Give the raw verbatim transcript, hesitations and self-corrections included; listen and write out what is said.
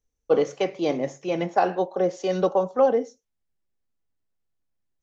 ¿Qué tienes? ¿Tienes algo creciendo con flores?